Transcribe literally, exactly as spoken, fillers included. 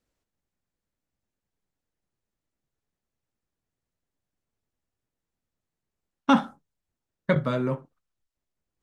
Ah, che bello.